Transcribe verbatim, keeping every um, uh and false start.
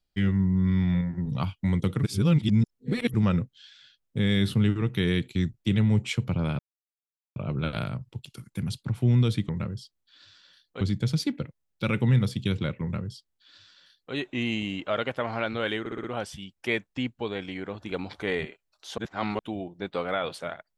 mm, ah, un montón que recién el humano. Eh, es un libro que, que tiene mucho para dar. Habla un poquito de temas profundos y con una vez Oye, cositas así, pero te recomiendo si quieres leerlo una vez. oye, y ahora que estamos hablando de libros así, ¿qué tipo de libros, digamos que son de ambos tu, de tu agrado? O sea,